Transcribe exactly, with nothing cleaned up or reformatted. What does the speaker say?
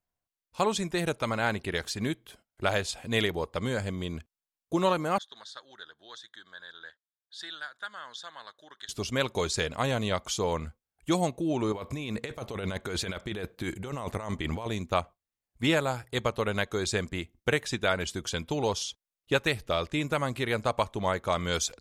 Halusin tehdä tämän äänikirjaksi nyt, lähes neljä vuotta myöhemmin, kun olemme astumassa uudelle vuosikymmenelle, sillä tämä on samalla kurkistus melkoiseen ajanjaksoon, johon kuuluivat niin epätodennäköisenä pidetty Donald Trumpin valinta, vielä epätodennäköisempi Brexit-äänestyksen tulos, ja tehtailtiin tämän kirjan tapahtuma-aikaan myös